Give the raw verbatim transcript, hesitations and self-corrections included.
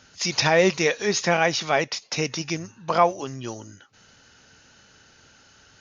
sie Teil der österreichweit tätigen Brauunion.